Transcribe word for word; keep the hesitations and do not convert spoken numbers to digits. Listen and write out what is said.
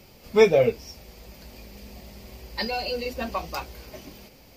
Withers. Ano ang English ng pakpak?